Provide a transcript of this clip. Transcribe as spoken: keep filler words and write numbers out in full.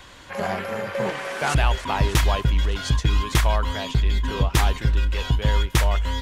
Found out by his wife he raced to his car, crashed into a hydrant, didn't get very far.